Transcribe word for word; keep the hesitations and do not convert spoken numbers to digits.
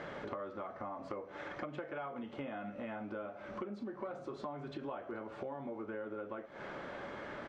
guitars dot com. So come check it out when you can, and uh, put in some requests of songs that you'd like. We have a forum over there that I'd like